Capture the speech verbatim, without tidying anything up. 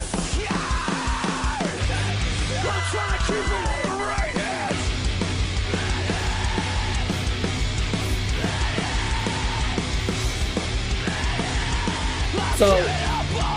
I'm trying to keep it on the right hand. So